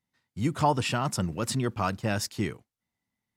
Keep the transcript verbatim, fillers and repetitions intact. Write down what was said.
You call the shots on what's in your podcast queue.